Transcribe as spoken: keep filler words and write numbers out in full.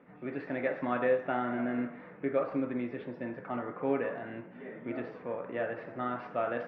We're just going to get some ideas down, and then we got some of the musicians in to kind of record it, and we just thought, yeah, this is nice, like let's